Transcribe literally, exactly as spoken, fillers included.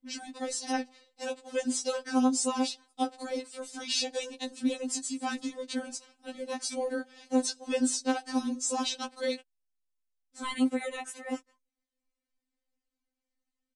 Price tag, hit up quince dot com slash upgrade for free shipping and three hundred sixty-five day returns on your next order. That's quince dot com slash upgrade. Planning for your next trip?